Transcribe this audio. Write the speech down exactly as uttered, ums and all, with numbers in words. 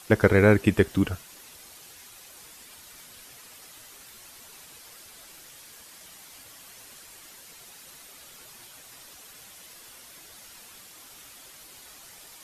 la carrera de arquitectura.